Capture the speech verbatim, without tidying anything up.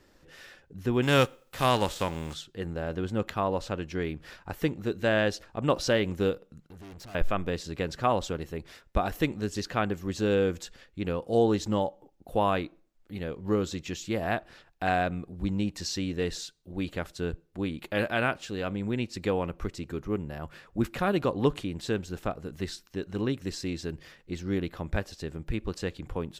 There were no Carlos songs in there. There was no Carlos Had a Dream. I think that there's... I'm not saying that the entire fan base is against Carlos or anything, but I think there's this kind of reserved, you know, all is not quite, you know, rosy just yet. Um, we need to see this week after week. And, and actually, I mean, we need to go on a pretty good run now. We've kind of got lucky in terms of the fact that this the, the league this season is really competitive and people are taking points